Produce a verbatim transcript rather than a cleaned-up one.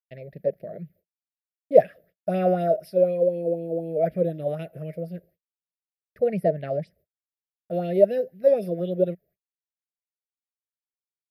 planning to bid for him. Yeah. Uh, so I put in a lot. How much was it? Twenty-seven dollars. Uh, yeah, there, there was a little bit of